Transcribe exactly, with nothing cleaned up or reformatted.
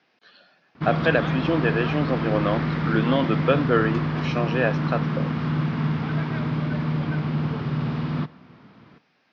Après la fusion des régions environnantes, le nom de Bunbury fut changé à Stratford.